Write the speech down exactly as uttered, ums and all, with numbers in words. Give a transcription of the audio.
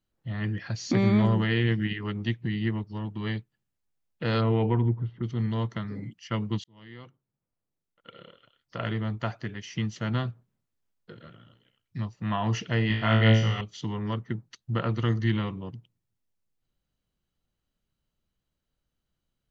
يعني بيحسسك إن هو امم. إيه بيوديك ويجيبك برضه إيه. آه، هو برضه قصته إن هو كان شاب صغير، آه، تقريبا تحت العشرين سنة، آه، ما معهوش أي حاجة، شغال في سوبر ماركت، بقى دراج ديلر برضه.